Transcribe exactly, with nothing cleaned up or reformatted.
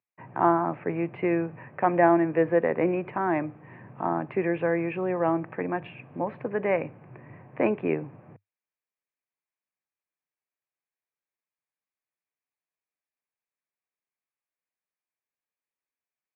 uh, for you to come down and visit at any time. Uh, tutors are usually around pretty much most of the day. Thank you.